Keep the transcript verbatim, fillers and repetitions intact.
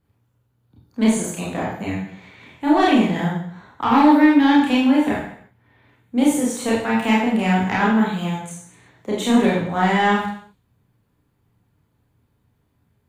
Missus came back there, and what do you know, all of room nine came with her. Missus took my cap and gown out of my hands. The children laughed